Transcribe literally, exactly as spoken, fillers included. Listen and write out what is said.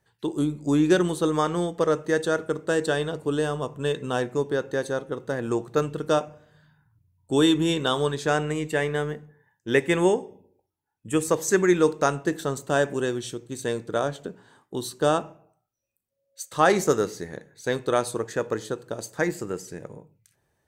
तो उइगर मुसलमानों पर अत्याचार करता है, चाइना खुलेआम अपने नागरिकों पे अत्याचार करता है। लोकतंत्र का कोई भी नामो निशान नहीं चाइना में। लेकिन वो जो सबसे बड़ी लोकतांत्रिक संस्था है पूरे विश्व की, संयुक्त राष्ट्र, उसका स्थायी सदस्य है, संयुक्त राष्ट्र सुरक्षा परिषद का स्थायी सदस्य है वो।